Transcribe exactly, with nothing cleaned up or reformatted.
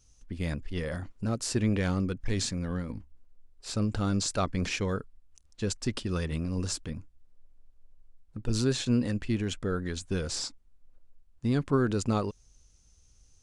began Pierre, not sitting down but pacing the room, sometimes stopping short, gesticulating and lisping. The position in Petersburg is this. The emperor does not